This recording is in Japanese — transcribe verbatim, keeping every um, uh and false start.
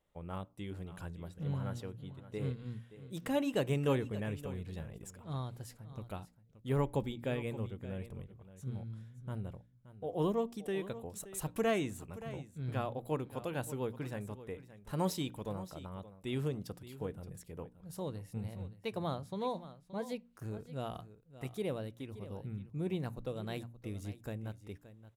うなっていうふうに感じました、今話を聞いてて、うんうん、怒りが原動力になる人もいるじゃないですか。あ、確かに。とか喜びが原動力になる人もいるから、その、うん、なんだろう、驚きというかこうサプライズなことが起こることがすごいクリさんにとって楽しいことなのかなっていうふうにちょっと聞こえたんですけど。そうですね、うん、ていうかまあそのマジックができればできるほど無理なことがないっていう実感になっていく